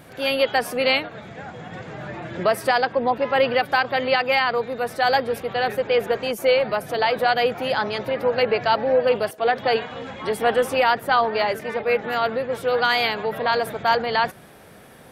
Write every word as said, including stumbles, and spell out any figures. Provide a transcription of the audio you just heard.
की हैं ये तस्वीरें। बस चालक को मौके पर ही गिरफ्तार कर लिया गया। आरोपी बस चालक जिसकी तरफ से तेज गति से बस चलाई जा रही थी, अनियंत्रित हो गई, बेकाबू हो गई, बस पलट गई, जिस वजह से हादसा हो गया। इसकी चपेट में और भी कुछ लोग आए हैं, वो फिलहाल अस्पताल में इलाज